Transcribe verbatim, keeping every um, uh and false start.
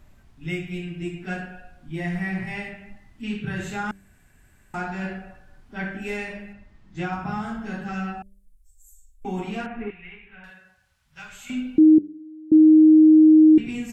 लेकिन दिक्कत यह है कि प्रशांत सागर तटीय जापान तथा कोरिया से लेकर दक्षिण